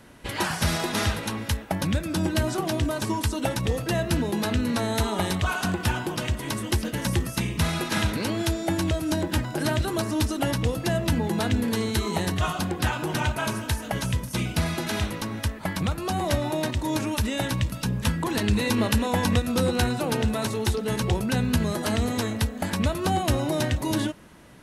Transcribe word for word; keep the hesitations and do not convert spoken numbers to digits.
Même l'argent, ma source de problème, oh maman. L'amour est une source de soucis. Mmh, l'argent, ma source de problème, oh mamie. L'amour a ma source de soucis. Maman, qu'aujourd'hui, qu'aujourd'hui, maman, même l'argent, ma source de problème.